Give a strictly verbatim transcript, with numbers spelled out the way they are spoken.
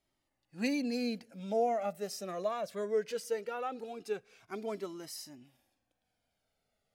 We need more of this in our lives, where we're just saying, God, I'm going to, I'm going to listen.